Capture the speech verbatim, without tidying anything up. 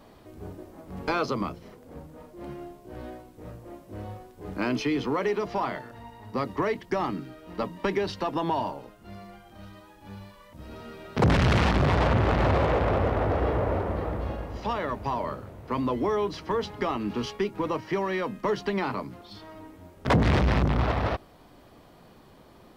Azimuth. And she's ready to fire. The great gun, the biggest of them all. Firepower, from the world's first gun to speak with the fury of bursting atoms.